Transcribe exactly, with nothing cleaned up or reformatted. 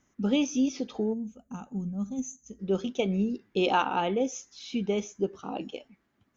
Březy se trouve à au nord-est de Říčany et à à l'est-sud-est de Prague.